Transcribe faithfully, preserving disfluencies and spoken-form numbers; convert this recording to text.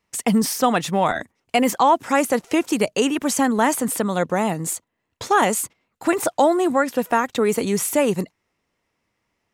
and so much more. And is all priced at fifty to eighty percent less than similar brands. Plus, Quince only works with factories that use safe and